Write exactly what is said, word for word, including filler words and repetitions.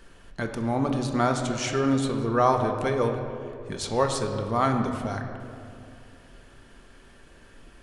At the moment his master's sureness of the route had failed, his horse had divined the fact.